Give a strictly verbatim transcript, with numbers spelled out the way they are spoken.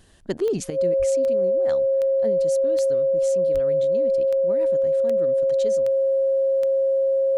but these they do exceedingly well, and intersperse them with singular ingenuity wherever they find room for the chisel.